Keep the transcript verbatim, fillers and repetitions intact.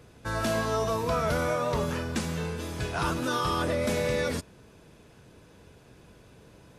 I'm not here.